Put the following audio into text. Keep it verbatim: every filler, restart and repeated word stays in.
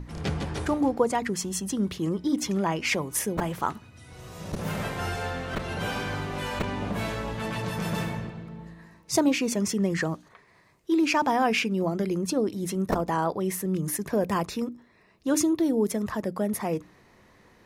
中国国家主席习近平疫情来首次外访。下面是详细内容。伊丽莎白二世女王的灵柩已经到达威斯敏斯特大厅，游行队伍将她的棺材